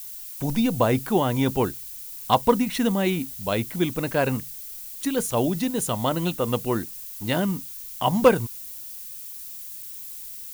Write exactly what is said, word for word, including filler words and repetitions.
പുതിയ ബൈക്ക് വാങ്ങിയപ്പോൾ അപ്രതീക്ഷിതമായി ബൈക്ക് വിൽപ്പനക്കാരൻ ചില സൗജന്യ സമ്മാനങ്ങൾ തന്നപ്പോൾ ഞാൻ അമ്പരന്നു.